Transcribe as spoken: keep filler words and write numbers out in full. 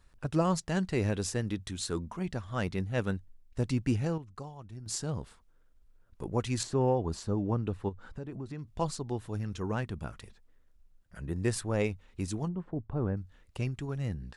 At last Dante had ascended to so great a height in heaven that he beheld God himself. But what he saw was so wonderful that it was impossible for him to write about it. And in this way his wonderful poem came to an end.